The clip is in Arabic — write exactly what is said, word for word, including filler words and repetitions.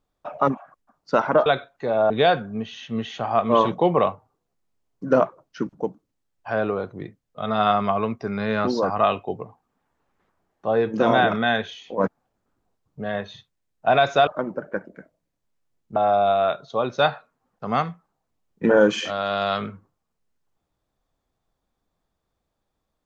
أنا صحراء. لك آه، بجد مش مش ه- مش اه. الكبرى. لا، شوف كوب. حلو يا كبير، انا معلومتي ان هي هو الصحراء الكبرى. طيب لا تمام لا. ماشي. هو ماشي. انا اسالك أنتاركتيكا. آه، سؤال سهل. تمام. ماشي. آم،